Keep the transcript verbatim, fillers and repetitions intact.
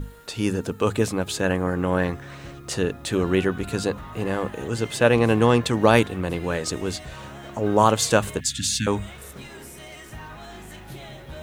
T that the book isn't upsetting or annoying to, to a reader, because it, you know, it was upsetting and annoying to write in many ways. It was a lot of stuff that's just so